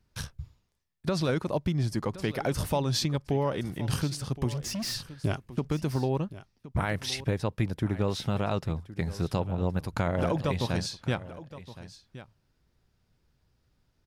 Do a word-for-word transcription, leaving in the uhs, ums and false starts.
Dat is leuk, want Alpine is natuurlijk ook twee keer uitgevallen in Singapore in, in gunstige posities. Ja. Veel punten verloren. Ja. Maar in principe heeft Alpine natuurlijk wel een snellere auto. Ik denk dat ze dat allemaal wel met elkaar ja, ook dat eens nog zijn. Is. Ja, ja, ook dat nog is. Ja.